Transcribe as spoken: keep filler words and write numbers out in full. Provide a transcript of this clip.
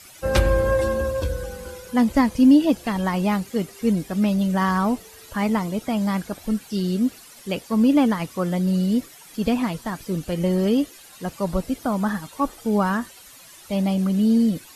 หลังจากที่มีเหตุการณ์หลายอย่างเกิดขึ้นกับแม่หญิงลาวภายหลังได้แต่งงานกับคนจีนและก็มีหลายๆกรณีที่ได้หายสาบสูญไปเลยแล้วก็บ่ติดต่อมาหาครอบครัวแต่ในมื้อนี้